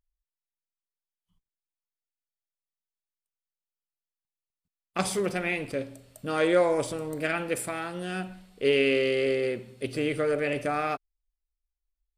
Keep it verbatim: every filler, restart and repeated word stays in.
Assolutamente. No, io sono un grande fan e, e ti dico la verità,